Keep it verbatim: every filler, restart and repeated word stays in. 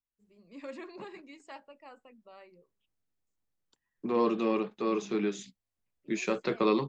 Bilmiyorum. Gülşah'ta kalsak daha iyi olur. Doğru doğru doğru söylüyorsun. Gülşah'ta Neyse. kalalım.